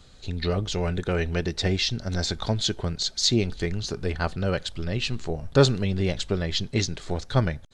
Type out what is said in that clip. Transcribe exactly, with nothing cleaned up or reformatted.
taking drugs or undergoing meditation, and as a consequence seeing things that they have no explanation for, doesn't mean the explanation isn't forthcoming.